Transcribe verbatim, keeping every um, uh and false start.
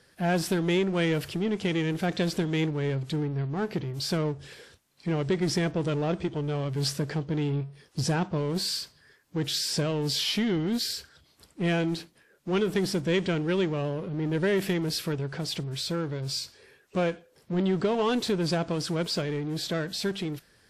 as their main way of communicating, in fact, as their main way of doing their marketing. So, you know, a big example that a lot of people know of is the company Zappos, which sells shoes. And one of the things that they've done really well, I mean, they're very famous for their customer service, but when you go onto the Zappos website and you start searching